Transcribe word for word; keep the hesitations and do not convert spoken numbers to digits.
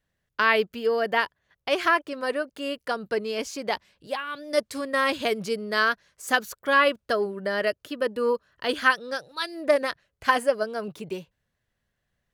ꯑꯥꯏ. ꯄꯤ. ꯑꯣ. ꯗ ꯑꯩꯍꯥꯛꯀꯤ ꯃꯔꯨꯞꯀꯤ ꯀꯝꯄꯅꯤ ꯑꯁꯤꯗ ꯌꯥꯝꯅ ꯊꯨꯅ ꯍꯦꯟꯖꯤꯟꯅ ꯁꯕꯁ꯭ꯀ꯭ꯔꯥꯏꯕ ꯇꯧꯅꯔꯛꯈꯤꯕꯗꯨ ꯑꯩꯍꯥꯛ ꯉꯛꯃꯟꯗꯅ ꯊꯥꯖꯕ ꯉꯝꯈꯤꯗꯦ ꯫